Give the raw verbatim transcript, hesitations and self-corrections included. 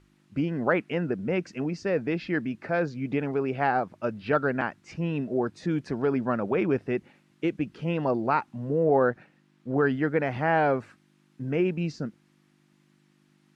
being right in the mix. And we said this year, because you didn't really have a juggernaut team or two to really run away with it, it became a lot more where you're going to have maybe some